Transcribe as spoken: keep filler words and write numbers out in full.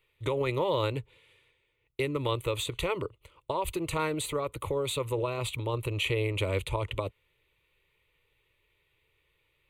going on in the month of September. Oftentimes throughout the course of the last month and change, I've talked about